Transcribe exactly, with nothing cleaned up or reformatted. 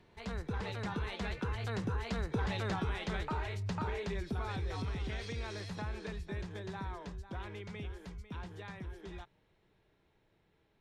El camello, ay, ay, el camello, ay, ay, el padre, Kevin Alexander de este lado, Danny Mix, allá en Fila.